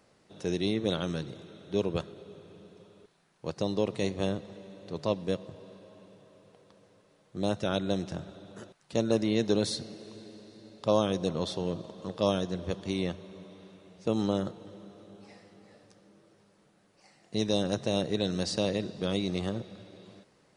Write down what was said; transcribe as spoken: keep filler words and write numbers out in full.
التدريب العملي دربة وتنظر كيف تطبق ما تعلمته، كالذي يدرس قواعد الأصول القواعد الفقهية ثم إذا أتى إلى المسائل بعينها